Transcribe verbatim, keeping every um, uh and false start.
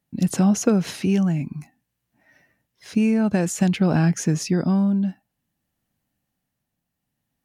It's also a feeling. Feel that central axis, your own